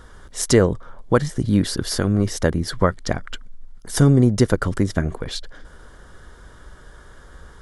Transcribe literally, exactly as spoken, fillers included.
Still, what is the use of so many studies worked out, so many difficulties vanquished?